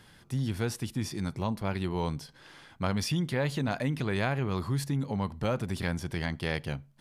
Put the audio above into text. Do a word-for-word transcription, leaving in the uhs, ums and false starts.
die gevestigd is in het land waar je woont. Maar misschien krijg je na enkele jaren wel goesting om ook buiten de grenzen te gaan kijken.